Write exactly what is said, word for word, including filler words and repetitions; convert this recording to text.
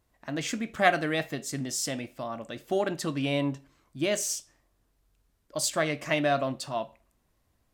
And they should be proud of their efforts in this semi-final. They fought until the end. Yes, Australia came out on top.